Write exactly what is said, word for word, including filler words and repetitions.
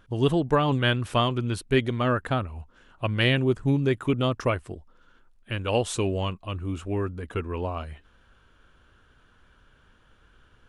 The little brown men found in this big Americano a man with whom they could not trifle, and also one on whose word they could rely.